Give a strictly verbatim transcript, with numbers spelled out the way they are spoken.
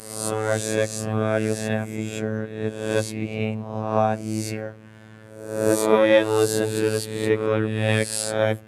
R six audio feature it just became a lot easier. Let's go ahead and listen to this particular mix. I've